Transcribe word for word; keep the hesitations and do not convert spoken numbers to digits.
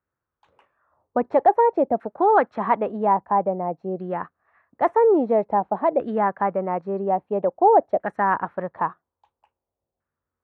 Wacce ƙasa ce ta fi kowacce haɗa iyaka da Najeriya? Ƙasar Nijar ta fi haɗa iyaka da Najeriya fiye da kowace ƙasa a Afirka.